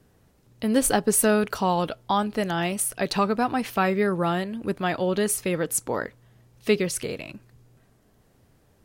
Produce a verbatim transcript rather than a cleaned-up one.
In this episode called On Thin Ice, I talk about my five-year run with my oldest favorite sport, figure skating.